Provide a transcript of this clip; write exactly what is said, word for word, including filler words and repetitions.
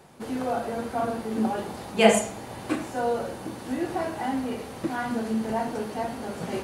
You are you're probably knowledge. Yes. So, do you have any kind of intellectual capital stake